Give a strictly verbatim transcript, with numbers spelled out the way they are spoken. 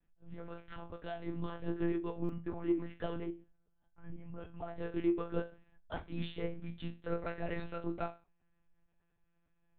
व्यवस्थापकाने माझ्याकडे बघून डोळे मिटावले आणि मग माझ्याकडे बघत अतिशय विचित्र प्रकारे हसत होता.